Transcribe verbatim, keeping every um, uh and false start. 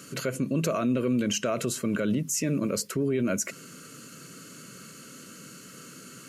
betreffen unter anderem den Status von Galizien und Asturien als